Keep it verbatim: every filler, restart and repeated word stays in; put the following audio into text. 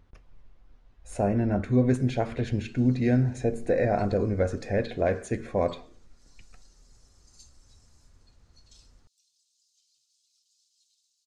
Seine naturwissenschaftlichen Studien setzte er an der Universität Leipzig fort.